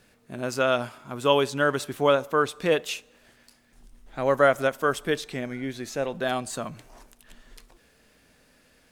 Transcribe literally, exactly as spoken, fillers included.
And as uh, I was always nervous before that first pitch, however, after that first pitch came, I usually settled down some.